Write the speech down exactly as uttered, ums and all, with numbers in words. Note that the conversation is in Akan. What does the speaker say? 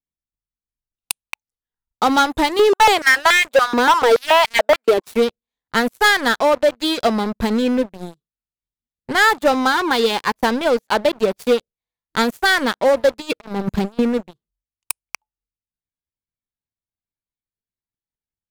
Ɔmampanin bɛyɛ Nana John Mahama yɛ n'abadiakyire ansa na ɔrebɛdi ɔmampanin no bi. Na John Mahama yɛ Atta Mills abadiakyire ansa na ɔrebɛdi ɔmampanin no bi.